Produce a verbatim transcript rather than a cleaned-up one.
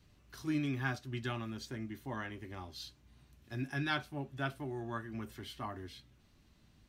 cleaning has to be done on this thing before anything else. And and that's what that's what we're working with for starters.